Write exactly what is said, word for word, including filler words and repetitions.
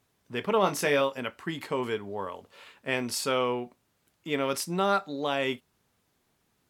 they put them on sale in a pre-COVID world. And so, you know, it's not like